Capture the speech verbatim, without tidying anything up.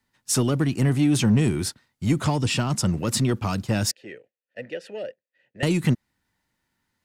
Celebrity interviews or news, you call the shots on what's in your podcast queue. And guess what? Now you can